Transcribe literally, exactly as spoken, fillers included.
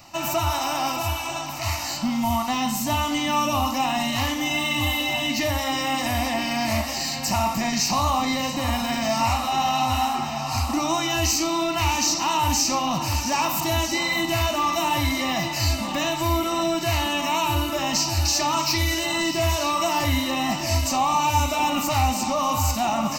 منظم یا رقیه میگه تپش های دل اول روی شونش عرشو رفته دیده رقیه به ورود قلبش شاکی دیده رقیه تا ابوالفضل گفتم